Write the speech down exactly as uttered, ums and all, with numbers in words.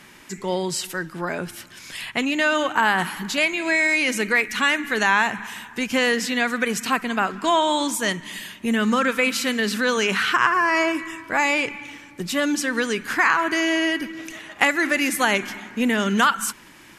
goals for growth. And you know, uh, January is a great time for that because, you know, everybody's talking about goals and, you know, motivation is really high, right? The gyms are really crowded. Everybody's like, you know, not